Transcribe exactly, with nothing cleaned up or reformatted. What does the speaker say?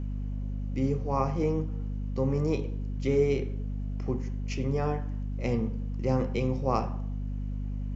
Bey Hua Heng, Dominic J Puthucheary and Liang Eng Hwa